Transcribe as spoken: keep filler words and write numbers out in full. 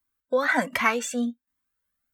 我很开心。